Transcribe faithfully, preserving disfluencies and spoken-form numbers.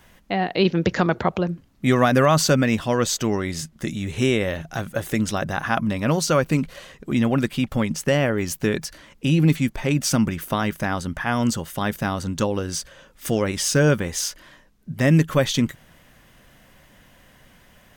uh, even become a problem. You're right. There are so many horror stories that you hear of, of things like that happening. And also, I think, you know, one of the key points there is that even if you've paid somebody five thousand pounds or five thousand dollars for a service, then the question